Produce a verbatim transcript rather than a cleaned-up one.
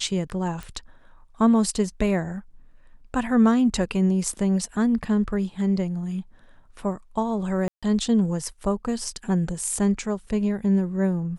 she had left, almost as bare. But her mind took in these things uncomprehendingly, for all her attention was focused on the central figure in the room,